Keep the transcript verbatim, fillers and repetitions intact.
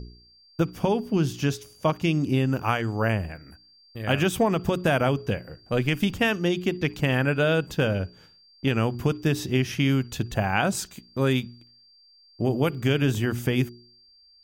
The Pope was just fucking in Iran. Yeah. I just want to put that out there. Like, if he can't make it to Canada to, you know, put this issue to task, like, what, what good is your faith?